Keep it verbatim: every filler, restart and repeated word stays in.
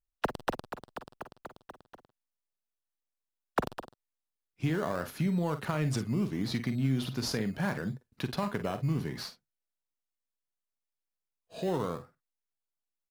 Here are a few more kinds of movies you can use with the same pattern to talk about movies. Horror.